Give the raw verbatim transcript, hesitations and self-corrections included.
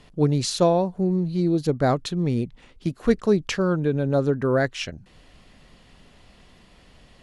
When he saw whom he was about to meet, he quickly turned in another direction.